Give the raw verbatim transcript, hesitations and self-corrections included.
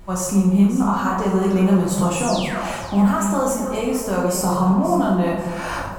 og slim hende og har derved ikke længere menstruation. Hun har stadig sin æggestokke, så hormonerne